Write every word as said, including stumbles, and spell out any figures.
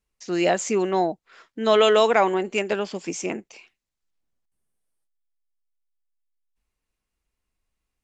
estudiar si uno no lo logra o no entiende lo suficiente.